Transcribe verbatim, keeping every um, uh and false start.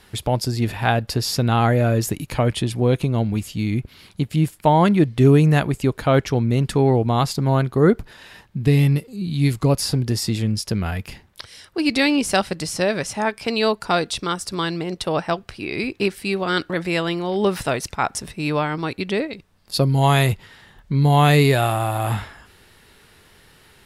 responses you've had to scenarios that your coach is working on with you, if you find you're doing that with your coach or mentor or mastermind group, then you've got some decisions to make. Well, you're doing yourself a disservice. How can your coach, mastermind, mentor help you if you aren't revealing all of those parts of who you are and what you do? So my my uh,